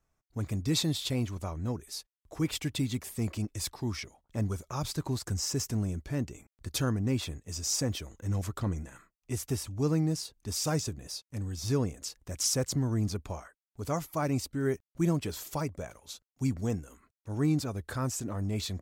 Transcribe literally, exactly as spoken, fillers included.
When conditions change without notice, quick strategic thinking is crucial, and with obstacles consistently impending, determination is essential in overcoming them. It's this willingness, decisiveness, and resilience that sets Marines apart. With our fighting spirit, we don't just fight battles, we win them. Marines are the constant our nation